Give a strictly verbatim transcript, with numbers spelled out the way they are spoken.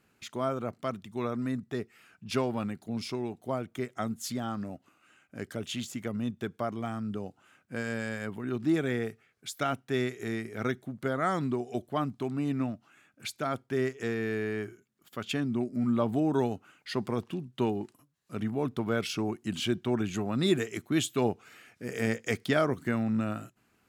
Squadra particolarmente giovane, con solo qualche anziano eh, calcisticamente parlando. Eh, voglio dire, state eh, recuperando o quantomeno state eh, facendo un lavoro soprattutto rivolto verso il settore giovanile, e questo eh, è chiaro che è un